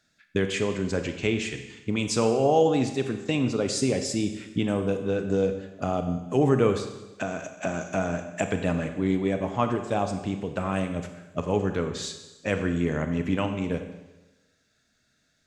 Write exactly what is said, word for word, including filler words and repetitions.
their children's education. I mean, so all these different things that I see, I see, you know, the the the um, overdose uh, uh, uh, epidemic. We we have a hundred thousand people dying of of overdose every year. I mean, if you don't need a